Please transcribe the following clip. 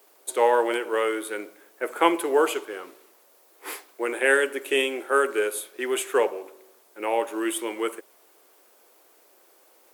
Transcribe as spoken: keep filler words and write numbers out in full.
star when it rose, and have come to worship him. When Herod the king heard this, he was troubled, and all Jerusalem with him.